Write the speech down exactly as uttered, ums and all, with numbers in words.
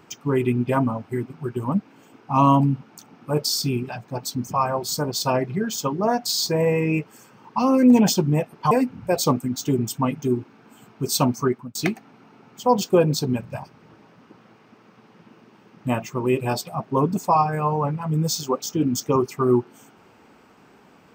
grading demo here that we're doing. Um, let's see, I've got some files set aside here, so let's say I'm going to submit. Okay, that's something students might do with some frequency, so I'll just go ahead and submit that. Naturally, it has to upload the file, and I mean, this is what students go through